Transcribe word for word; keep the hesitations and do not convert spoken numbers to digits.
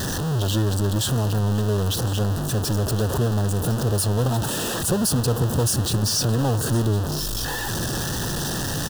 že žiješ s Ježišom a že ho miluješ. Takže ja ti za to ďakujem aj za tento rozhovor a chcel by som ťa poprosiť, či by si sa nemal chvíľu